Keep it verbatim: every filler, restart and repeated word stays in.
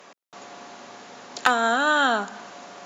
А, -а, -а!